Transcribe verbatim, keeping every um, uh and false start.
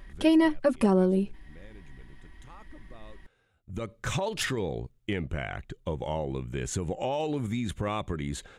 Cana of Galilee. The cultural impact of all of this, of all of these properties,